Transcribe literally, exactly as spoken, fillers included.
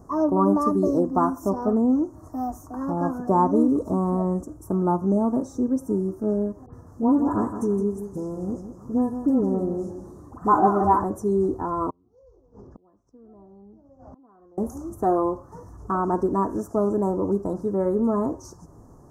going to be a box opening of Gabby and some love mail that she received for one of the aunties in the community. However, that auntie um, wants to remain anonymous, so um, I did not disclose the name, but we thank you very much.